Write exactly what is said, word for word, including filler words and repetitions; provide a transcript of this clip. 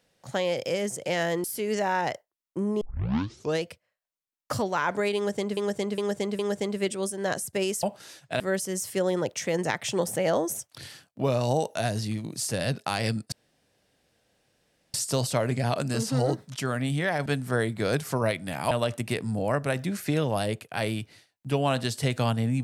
client is and sue that need, like collaborating with individual with individual with individual with individuals in that space versus feeling like transactional sales? Well, as you said, I am still starting out in this mm-hmm. whole journey here. I've been very good for right now. I'd like to get more, but I do feel like I don't want to just take on any